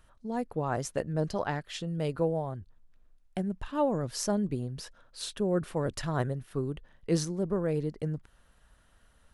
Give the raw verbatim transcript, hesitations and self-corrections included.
Likewise, that mental action may go on. And the power of sunbeams, stored for a time in food, is liberated in the